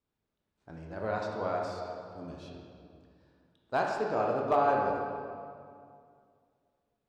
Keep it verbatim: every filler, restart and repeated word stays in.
And he never has to ask permission. That's the God of the Bible.